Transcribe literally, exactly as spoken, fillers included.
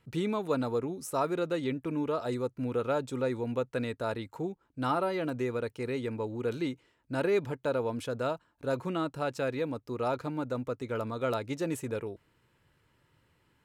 ಭೀಮವ್ವನವರು ಸಾವಿರದ ಎಂಟುನೂರ ಐವತ್ಮೂರರ ಜುಲೈ ಒಂಬತ್ತನೇ ತಾರೀಖು ನಾರಾಯಣದೇವರ ಕೆರೆ ಎಂಬ ಊರಲ್ಲಿ ನರೇಭಟ್ಟರ ವಂಶದ ರಘುನಾಥಾಚಾರ್ಯ ಮತ್ತು ರಾಘಮ್ಮ ದಂಪತಿಗಳ ಮಗಳಾಗಿ ಜನಿಸಿದರು.